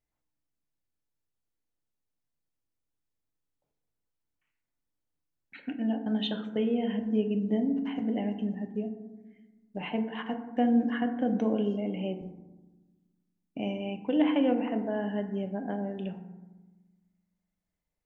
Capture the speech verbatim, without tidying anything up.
لأ، أنا شخصية هادية جدًا، باحب الأماكن الهادية، باحب حتى ن حتى الضوء ال الهادي. آآ كل حاجة باحبها هادية بقى اللي هو